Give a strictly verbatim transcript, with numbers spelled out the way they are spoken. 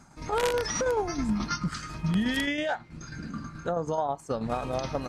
Yeah, that was awesome. I don't know.